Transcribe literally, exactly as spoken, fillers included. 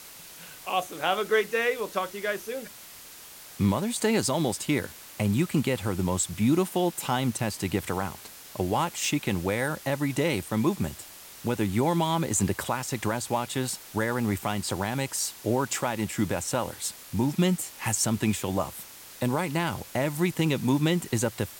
Awesome. Have a great day. We'll talk to you guys soon. Mother's Day is almost here, and you can get her the most beautiful time-tested gift around. A watch she can wear every day from Movement. Whether your mom is into classic dress watches, rare and refined ceramics, or tried-and-true bestsellers, Movement has something she'll love. And right now, everything at Movement is up to